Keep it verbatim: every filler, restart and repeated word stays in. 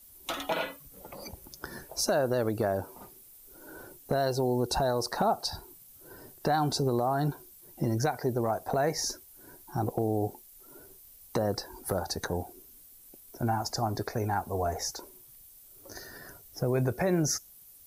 So there we go. There's all the tails cut down to the line in exactly the right place and all dead vertical. So now it's time to clean out the waste. So with the pins